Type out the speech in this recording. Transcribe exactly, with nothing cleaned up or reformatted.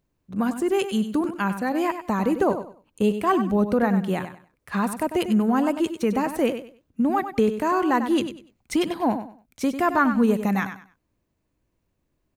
ᱢᱟᱥᱮᱨᱮ ᱤᱛᱩᱱ ᱟᱥᱲᱟ ᱨᱮᱭᱟᱜ ᱛᱟᱹᱨᱤ ᱫᱚ ᱮᱠᱟᱞ ᱵᱚᱛᱚᱨᱟᱱ ᱜᱮᱭᱟ, ᱠᱷᱟᱥ ᱠᱟᱛᱮ ᱱᱚᱣᱟ ᱞᱟᱹᱜᱤᱫ ᱪᱮᱫᱟᱜ ᱥᱮ ᱱᱚᱣᱟ ᱴᱮᱠᱟᱣ ᱞᱟᱹᱜᱤᱫ ᱪᱮᱫ ᱦᱚᱸ ᱪᱮᱠᱟ ᱵᱟᱝ ᱦᱩᱭ ᱟᱠᱟᱱᱟ ᱾